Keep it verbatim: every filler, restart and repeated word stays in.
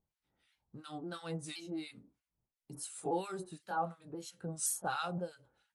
Não, não exige esforço e tal, não me deixa cansada.